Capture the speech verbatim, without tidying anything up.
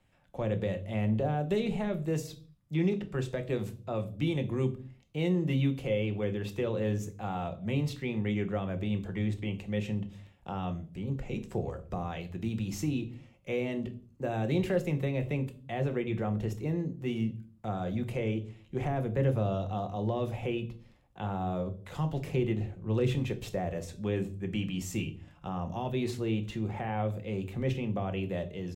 quite a bit. And uh, they have this unique perspective of being a group in the U K where there still is uh, mainstream radio drama being produced, being commissioned, um, being paid for by the B B C. And uh, the interesting thing, I think, as a radio dramatist in the uh, U K, you have a bit of a, a, a love-hate, uh, complicated relationship status with the B B C. Um, obviously, to have a commissioning body that is